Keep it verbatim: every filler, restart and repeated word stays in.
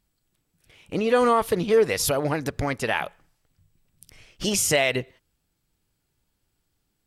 And you don't often hear this, so I wanted to point it out. He said,